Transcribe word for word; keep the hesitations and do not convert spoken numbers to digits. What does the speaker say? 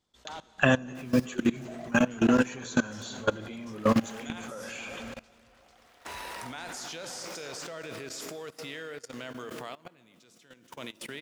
And eventually, man will nourish your sense where the game will only speak first. Matt's just uh, started his fourth year as a member of Parliament, and he just turned twenty-three.